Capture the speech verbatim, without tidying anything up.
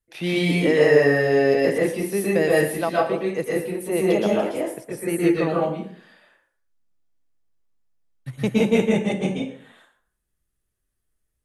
Puis, euh, est-ce que c'est ben, c'est philanthopique? Est-ce que c'est quel orchestre? Est-ce que c'est de Colombie?